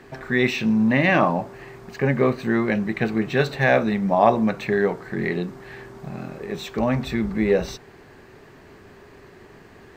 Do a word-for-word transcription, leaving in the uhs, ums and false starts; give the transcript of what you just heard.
creation now, it's going to go through, and because we just have the model material created, uh, it's going to be a